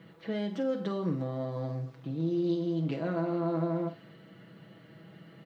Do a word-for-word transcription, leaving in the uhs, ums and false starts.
Vedo domani tiga.